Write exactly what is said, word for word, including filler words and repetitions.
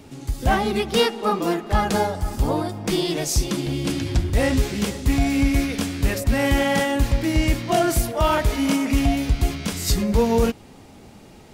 Lahir yekpa markada vote dirasi. N P P National People's Party symbol